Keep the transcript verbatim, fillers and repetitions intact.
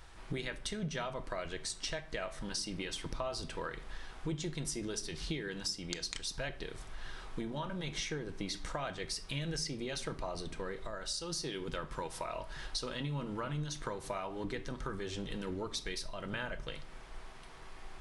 We have two Java projects checked out from the C V S repository, which you can see listed here in the C V S perspective. We want to make sure that these projects and the C V S repository are associated with our profile, so anyone running this profile will get them provisioned in their workspace automatically.